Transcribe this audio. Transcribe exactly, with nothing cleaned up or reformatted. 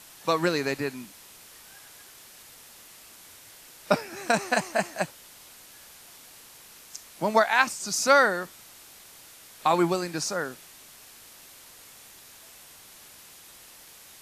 But really, they didn't. When we're asked to serve, are we willing to serve?